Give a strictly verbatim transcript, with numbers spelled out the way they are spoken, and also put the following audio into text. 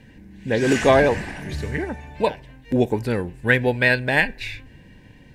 Mega Lucario, you're still here. Well, welcome to the Rainbow Man match.